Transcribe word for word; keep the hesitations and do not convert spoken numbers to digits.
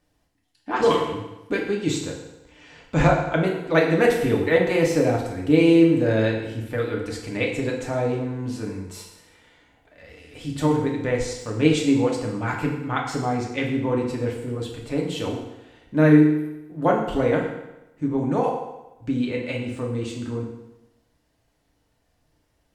That's Look, but we used to. But I mean, like the midfield, M D S said after the game that he felt they were disconnected at times, and he talked about the best formation. He wants to maximise everybody to their fullest potential. Now, one player who will not be in any formation going